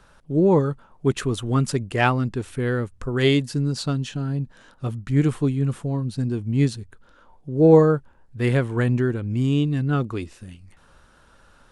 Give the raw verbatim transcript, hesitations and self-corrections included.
War, which was once a gallant affair of parades in the sunshine, of beautiful uniforms, and of music, war they have rendered a mean and ugly thing.